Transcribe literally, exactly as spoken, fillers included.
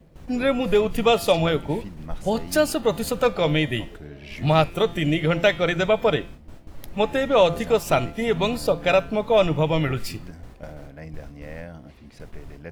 रे मु देउथिबा समय को पचास प्रतिशत कमे दे मात्र तीन घंटा कर देबा परे मते एबे अधिक शांति एवं सकारात्मक अनुभव मिलुछि।